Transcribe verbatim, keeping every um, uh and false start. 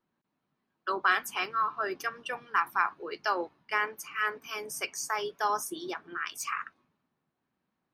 老闆請我去金鐘立法會道間餐廳食西多士飲奶茶